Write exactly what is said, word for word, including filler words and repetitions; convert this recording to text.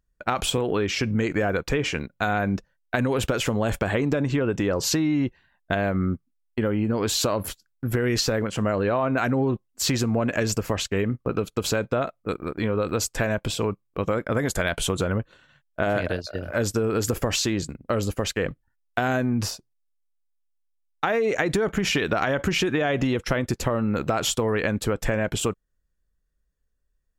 absolutely should make the adaptation. And I noticed bits from Left Behind in here, the D L C. Um, you know, you notice sort of various segments from early on. I know season one is the first game, but they've they've said that, that you know that this ten episode, I think it's ten episodes anyway. Uh, I think it is, yeah. as the as the first season or as the first game, and I I do appreciate that. I appreciate the idea of trying to turn that story into a ten episode.